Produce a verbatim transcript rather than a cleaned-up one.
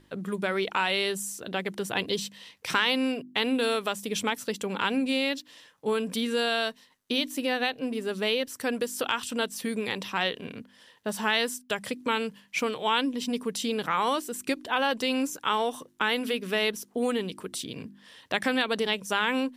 Blueberry Eis. Da gibt es eigentlich kein Ende, was die Geschmacksrichtung angeht. Und diese E-Zigaretten, diese Vapes, können bis zu achthundert Zügen enthalten. Das heißt, da kriegt man schon ordentlich Nikotin raus. Es gibt allerdings auch Einweg-Vapes ohne Nikotin. Da können wir aber direkt sagen,